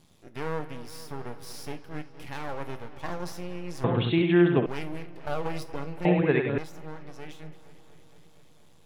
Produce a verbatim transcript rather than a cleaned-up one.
there are these sort of sacred cow, whether they're policies or procedures, the way we've always done things that exist in an organization.